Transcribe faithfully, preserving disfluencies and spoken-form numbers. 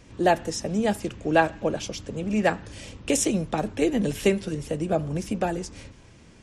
la artesanía circular o la sostenibilidad, que se imparten en el Centro de Iniciativas Municipales